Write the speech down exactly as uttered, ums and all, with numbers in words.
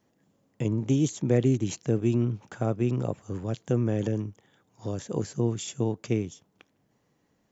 and this very disturbing carving of a watermelon was also showcased